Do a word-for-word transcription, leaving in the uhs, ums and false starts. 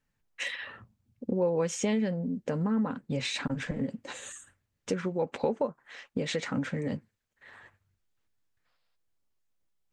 我我先生的妈妈也是长春人，就是我婆婆也是长春人。